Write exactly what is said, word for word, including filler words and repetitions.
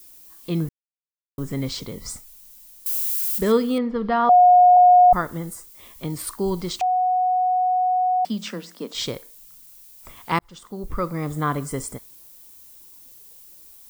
in those initiatives. Billions of dollars apartments and school districts. Teachers get shit. After school programs not existent.